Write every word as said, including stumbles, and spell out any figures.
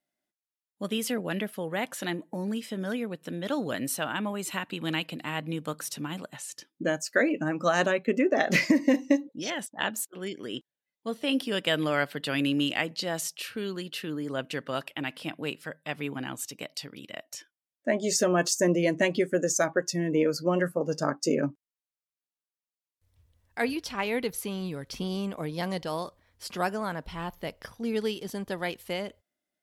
Well, these are wonderful recs, and I'm only familiar with the middle one, so I'm always happy when I can add new books to my list. That's great. I'm glad I could do that. Yes, absolutely. Well, thank you again, Laura, for joining me. I just truly, truly loved your book, and I can't wait for everyone else to get to read it. Thank you so much, Cindy, and thank you for this opportunity. It was wonderful to talk to you. Are you tired of seeing your teen or young adult struggle on a path that clearly isn't the right fit?